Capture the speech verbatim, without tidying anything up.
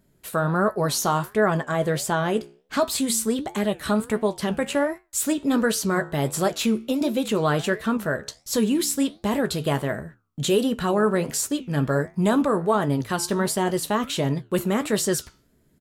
Firmer or softer on either side? Helps you sleep at a comfortable temperature? Sleep Number smart beds let you individualize your comfort, so you sleep better together. J D Power ranks Sleep Number number one in customer satisfaction with mattresses